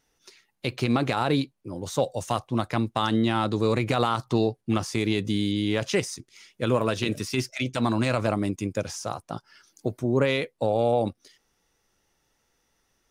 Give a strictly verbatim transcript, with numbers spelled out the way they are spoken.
è che magari, non lo so, ho fatto una campagna dove ho regalato una serie di accessi e allora la gente si è iscritta ma non era veramente interessata. Oppure ho